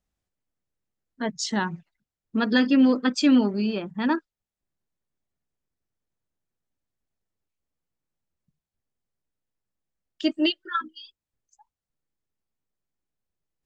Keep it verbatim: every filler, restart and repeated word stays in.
अच्छा, मतलब कि मू, अच्छी मूवी है है ना? कितनी पुरानी